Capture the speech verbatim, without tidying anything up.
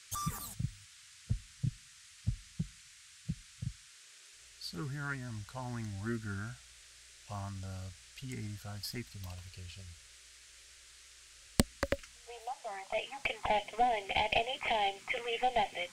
So here I am calling Ruger on the P eighty-five safety modification. Remember that you can press one at any time to leave a message.